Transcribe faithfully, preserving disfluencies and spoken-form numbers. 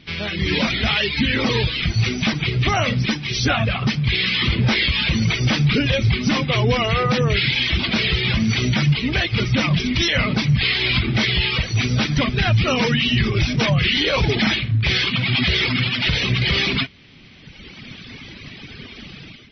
Anyone like you? First, shut up. Listen to my words. Make yourself scared. Cause there's no use for you.